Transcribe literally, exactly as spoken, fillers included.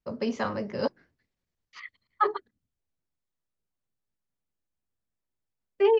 有悲伤的歌。对